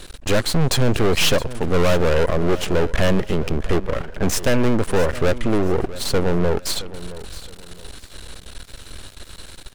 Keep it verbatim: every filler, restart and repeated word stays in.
Jackson turned to a shelf of the library on which lay pen, ink, and paper, and standing before it rapidly wrote several notes.